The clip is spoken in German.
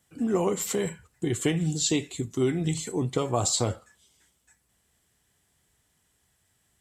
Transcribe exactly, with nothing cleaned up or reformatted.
Läufe befinden sich gewöhnlich unter Wasser.